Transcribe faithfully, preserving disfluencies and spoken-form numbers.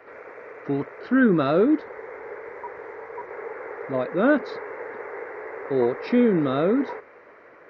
for through mode, like that, or tune mode,